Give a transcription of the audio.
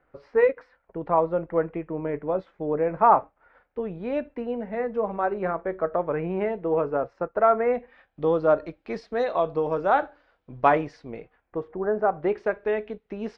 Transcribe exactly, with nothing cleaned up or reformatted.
Six, two thousand twenty two में it was four and half. तो ये तीन हैं जो हमारी यहाँ पे कट ऑफ रही हैं दो हज़ार सत्रह में, दो हज़ार इक्कीस में और दो हज़ार बाईस में। तो स्टूडेंट्स आप देख सकते हैं कि तीस